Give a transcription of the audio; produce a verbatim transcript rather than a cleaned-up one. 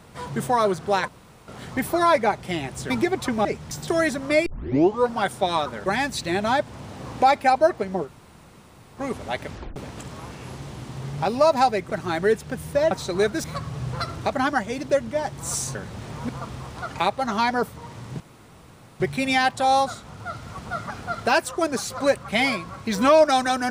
before I was black, before I got cancer. I mean, give it to my the story is amazing. Murder of my father. Grandstand, I by Cal Berkeley murder. Prove it. I can prove it. I love how they Oppenheimer. It's pathetic to live this. Oppenheimer hated their guts. Oppenheimer, Bikini Atolls. That's when the split came. He's no, no, no, no.